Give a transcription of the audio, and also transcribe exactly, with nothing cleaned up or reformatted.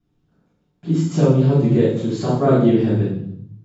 please tell me how to get to Safra Game Haven